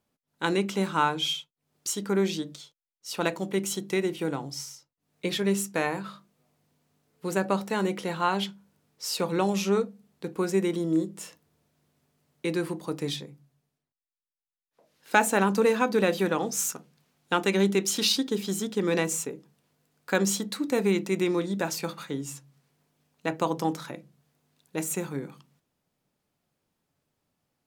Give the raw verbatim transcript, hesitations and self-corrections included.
un éclairage psychologique sur la complexité des violences. Et je l'espère, vous apporter un éclairage sur l'enjeu de poser des limites et de vous protéger. Face à l'intolérable de la violence, l'intégrité psychique et physique est menacée, comme si tout avait été démoli par surprise. La porte d'entrée, la serrure.